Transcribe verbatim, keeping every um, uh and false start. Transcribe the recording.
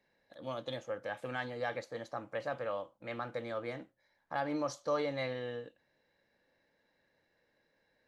Bueno, he tenido suerte. Hace un año ya que estoy en esta empresa, pero me he mantenido bien. Ahora mismo estoy en el